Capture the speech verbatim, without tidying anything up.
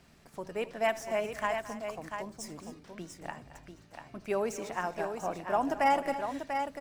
von der Wettbewerbsfähigkeit vom Kanton Zürich beiträgt. Und bei uns ist auch der Harry Brandenberger